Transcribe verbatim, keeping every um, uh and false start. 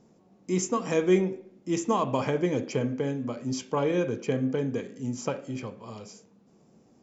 it's not having it's not about having a champion but inspire the champion that inside each of us